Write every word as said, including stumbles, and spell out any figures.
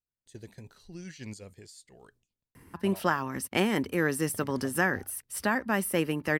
to the conclusions of his story. Shopping flowers and irresistible desserts. Start by saving thirty